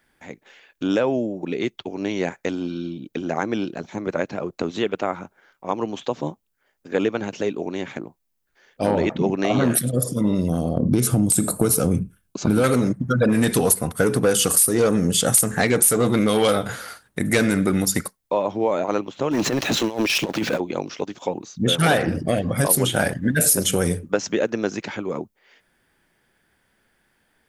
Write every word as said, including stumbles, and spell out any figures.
حاجة. لو لقيت أغنية ال- اللي عامل الألحان بتاعتها أو التوزيع بتاعها عمرو مصطفى، غالبا هتلاقي الأغنية حلوة. لو اه، لقيت عمرو أغنية مصطفى اصلا آه، بيفهم موسيقى كويس قوي، لدرجه ان صحيح. الموسيقى جننته اصلا، خلته بقى الشخصيه مش احسن حاجه بسبب ان هو اتجنن بالموسيقى. اه، هو على المستوى الإنساني تحس إن هو مش لطيف قوي أو مش لطيف خالص، مش ولكن عاقل، اه اه بحسه مش ولكن عاقل، منسن بس شويه. بس بيقدم مزيكا حلوة قوي.